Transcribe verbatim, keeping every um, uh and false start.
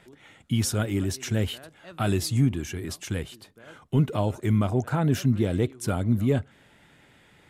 Israel ist schlecht, alles Jüdische ist schlecht. Und auch im marokkanischen Dialekt sagen wir: